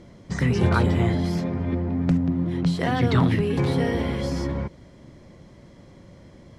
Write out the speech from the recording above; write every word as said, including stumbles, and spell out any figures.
I'm gonna see if I can. If you don't.